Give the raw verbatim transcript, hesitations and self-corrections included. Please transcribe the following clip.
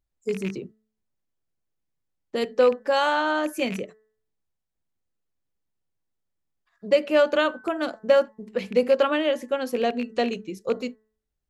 Sí, sí, sí. Te toca ciencia. ¿De qué otra, cono- de, o- de qué otra manera se conoce la amigdalitis? Otitis